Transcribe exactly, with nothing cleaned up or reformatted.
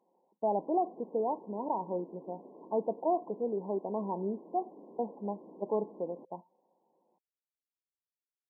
Peale põletuse ja akna ärahoidmise aitab kookosõli hoida naha niite, pehme ja kortsu võtta.